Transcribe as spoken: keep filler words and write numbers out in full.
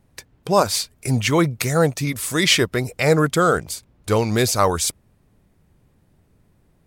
Plus, enjoy guaranteed free shipping and returns. Don't miss our